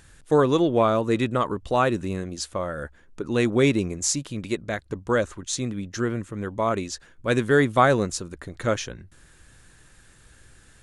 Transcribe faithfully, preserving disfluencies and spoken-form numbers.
For a little while they did not reply to the enemy's fire, but lay waiting and seeking to get back the breath which seemed to be driven from their bodies by the very violence of the concussion.